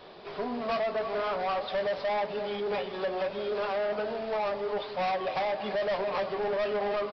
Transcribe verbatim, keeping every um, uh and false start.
ثم رددناه أسفل سافلين إلا الذين آمنوا وعملوا الصالحات فلهم أجر غير ممنون